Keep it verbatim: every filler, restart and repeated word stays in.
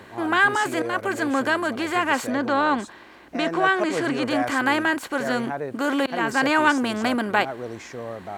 मा मा जेंनाफोरजों मोगा-मोगि जागासिनो दं बेखौ आंनि सोरगिदिं थानाय मानसिफोरजों गोरलै लाजानायाव आं मेंनाय मोनबाय।